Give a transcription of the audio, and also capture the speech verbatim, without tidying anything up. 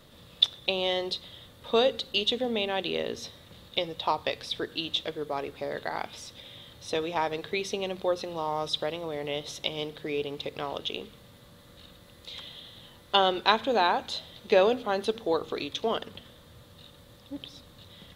and put each of your main ideas in the topics for each of your body paragraphs. So we have increasing and enforcing laws, spreading awareness, and creating technology. Um, after that, go and find support for each one. Oops.